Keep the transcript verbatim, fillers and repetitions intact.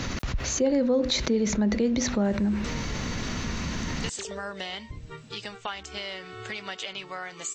Серый волк четыре смотреть бесплатно. This is Merman. You can find him pretty much anywhere in the